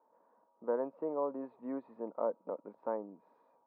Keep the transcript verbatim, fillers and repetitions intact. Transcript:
Balancing all these views is an art, not a science.